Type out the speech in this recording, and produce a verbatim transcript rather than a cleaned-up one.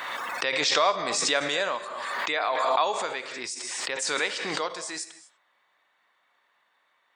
der gestorben ist, ja mehr noch, der auch auferweckt ist, der zu Rechten Gottes ist